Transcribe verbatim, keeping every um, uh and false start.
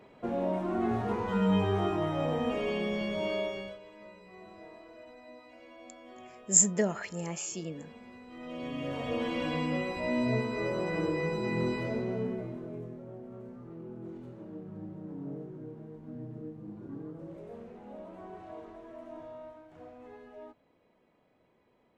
Здохни, Афина.